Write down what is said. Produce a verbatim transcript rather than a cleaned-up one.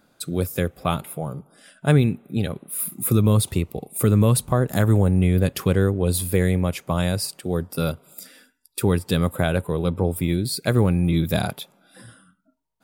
with their platform. I mean, you know, f- for the most people, for the most part, everyone knew that Twitter was very much biased toward the towards democratic or liberal views. Everyone knew that.